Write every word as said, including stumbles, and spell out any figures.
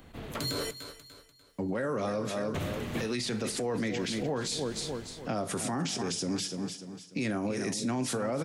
aware of, at least of the four major sports uh, for farm systems. You know, it's known for other